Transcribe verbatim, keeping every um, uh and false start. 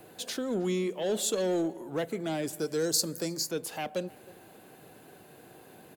It's true. We also recognize that there are some things that's happened